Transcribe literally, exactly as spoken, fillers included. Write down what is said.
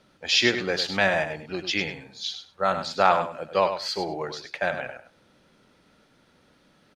A shirtless man in blue jeans runs down a dock towards the camera.